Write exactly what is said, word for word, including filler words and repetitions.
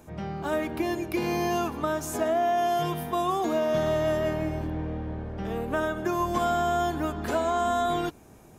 I can give myself away, and I'm the one who calls.